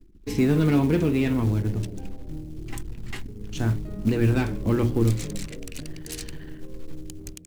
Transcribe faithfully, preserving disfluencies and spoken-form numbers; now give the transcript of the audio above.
Sí, ¿dónde me lo compré? Porque ya no me acuerdo. O sea, de verdad, os lo juro.